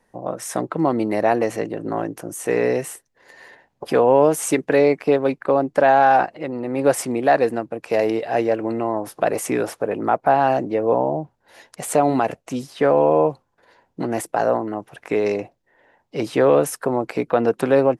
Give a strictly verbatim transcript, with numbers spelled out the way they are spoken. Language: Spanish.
o son como minerales ellos, ¿no? Entonces, yo siempre que voy contra enemigos similares, ¿no? Porque hay, hay algunos parecidos por el mapa, llevo ya sea un martillo, un espadón, ¿no? Porque ellos como que cuando tú le golpeas